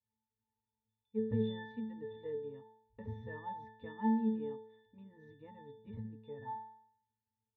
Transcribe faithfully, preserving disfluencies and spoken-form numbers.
Iṭij ansi d-neflali, ass-a azekka ad nili, mi nezga nbeddit nnekra.